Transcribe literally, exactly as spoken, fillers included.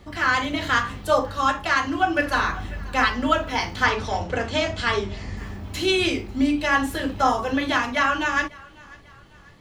ลูกค้านี่นะคะจบคอร์สการนวดมาจากการนวดแผนไทยของประเทศไทยที่มีการสืบต่อกันมาอย่างยาวนาน